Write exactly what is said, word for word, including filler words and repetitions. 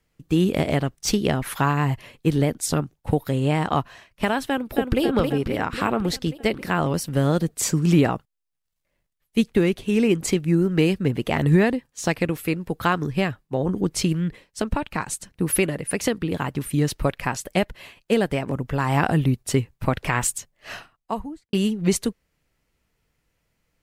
det at adoptere fra et land som Korea, og kan der også være nogle problemer ved det, og har der måske i den grad også været det tidligere? Fik du ikke hele interviewet med, men vil gerne høre det, så kan du finde programmet her, Morgenrutinen, som podcast. Du finder det for eksempel i Radio fires podcast-app, eller der, hvor du plejer at lytte til podcast. Og husk lige, hvis du